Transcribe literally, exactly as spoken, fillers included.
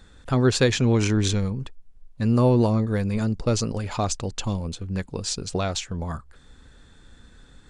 Conversation was resumed, and no longer in the unpleasantly hostile tones of Nicholas's last remark.